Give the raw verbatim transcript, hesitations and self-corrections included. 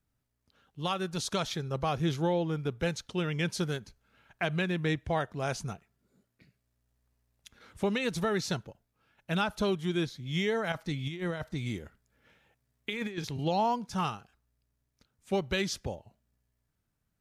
A lot of discussion about his role in the bench clearing incident at Minute Maid Park last night. For me, it's very simple. And I've told you this year after year after year. It is long time for baseball